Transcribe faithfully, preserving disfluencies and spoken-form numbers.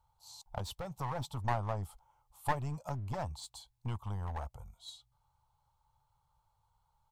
I spent the rest of my life fighting against nuclear weapons.